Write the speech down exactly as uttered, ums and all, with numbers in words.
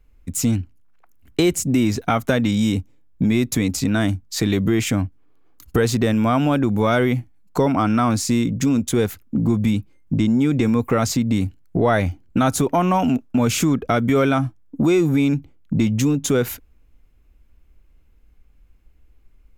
eighteen. Eight days after the year, May twenty-ninth, celebration, President Muhammadu Buhari come announce say June twelfth go be the New Democracy Day. Why? Na to honor Moshood Abiola wey win the June twelfth